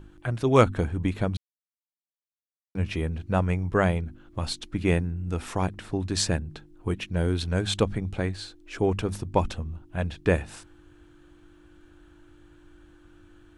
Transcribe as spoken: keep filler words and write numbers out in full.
and the worker who becomes energy and numbing brain must begin the frightful descent, which knows no stopping place short of the bottom and death.